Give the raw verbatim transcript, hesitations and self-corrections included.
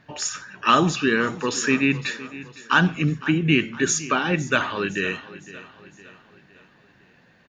Elsewhere proceeded unimpeded despite the holiday.